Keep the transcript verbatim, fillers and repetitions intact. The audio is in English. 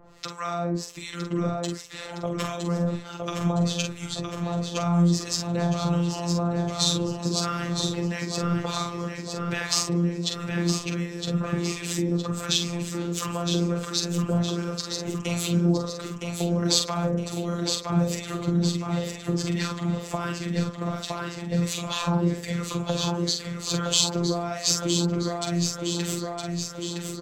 Rise, fear, rise, fear, a program of Maestro music, Rise is national, episode designed to connect power, backstage, backstage, creative field, professional field, from underrepresented markets. If you work, if you aspire to work, aspire theater, aspire theaters can help you find, can help you find, can help you higher, fear from the highest, search the rise, search the rise, search the rise,